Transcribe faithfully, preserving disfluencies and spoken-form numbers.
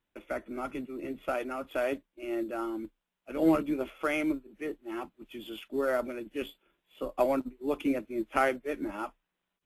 In fact, I'm not going to do inside and outside, and um, I don't want to do the frame of the bitmap, which is a square. I'm going to just, so I want to be looking at the entire bitmap.